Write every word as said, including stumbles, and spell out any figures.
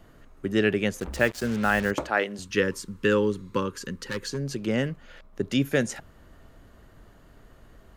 We did it against the Texans, Niners, Titans, Jets, Bills, Bucks, and Texans. Again, the defense